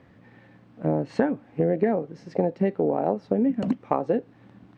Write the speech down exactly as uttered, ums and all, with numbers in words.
Uh, so, here we go. This is going to take a while, so I may have to pause it